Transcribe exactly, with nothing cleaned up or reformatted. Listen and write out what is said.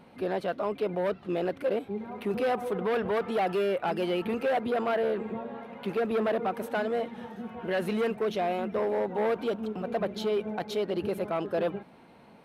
कहना चाहता हूँ कि बहुत मेहनत करें, क्योंकि अब फुटबॉल बहुत ही आगे आगे जाएगी। क्योंकि अभी हमारे क्योंकि अभी हमारे पाकिस्तान में ब्राज़ीलियन कोच आए हैं, तो वो बहुत ही मतलब अच्छे अच्छे तरीके से काम करें।